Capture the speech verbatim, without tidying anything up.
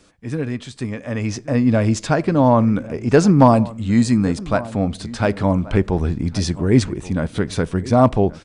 Isn't it interesting? And he's, and, you know, he's taken on, he doesn't mind using these platforms to take on people that he disagrees with. You know, for, so for example,